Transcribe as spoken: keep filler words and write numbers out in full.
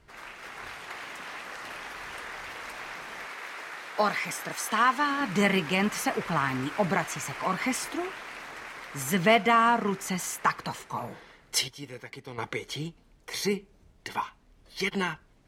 Orchestr vstává, dirigent se uklání, obrací se k orchestru, zvedá ruce s taktovkou. Cítíte taky to napětí? Tři, dva, jedna,